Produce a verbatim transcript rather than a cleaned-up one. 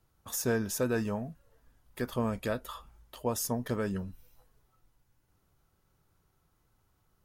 Marcel Sadaillan, quatre-vingt-quatre, trois cents Cavaillon